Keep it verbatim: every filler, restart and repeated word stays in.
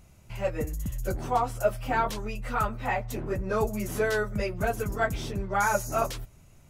heaven. The cross of Calvary compacted with no reserve, may resurrection rise up